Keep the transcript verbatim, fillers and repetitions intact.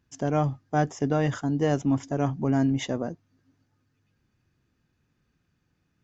مستراح. بعد صدای خنده از مستراح بلند میشود.